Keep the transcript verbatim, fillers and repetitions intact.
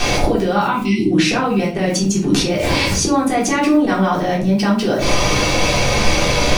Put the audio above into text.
获得二比五十澳元的经济补贴，希望在家中养老的年长者